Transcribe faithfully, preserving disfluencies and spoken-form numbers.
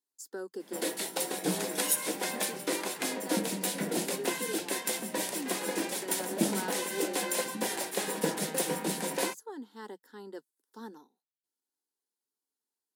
Spoke again. This one had a kind of funnel.